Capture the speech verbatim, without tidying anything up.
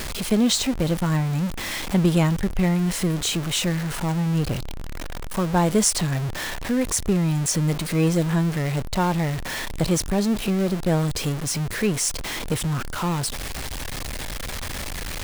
He finished her bit of ironing and began preparing the food she was sure her father needed. For by this time, her experience in the degrees of hunger had taught her that his present irritability was increased, if not caused.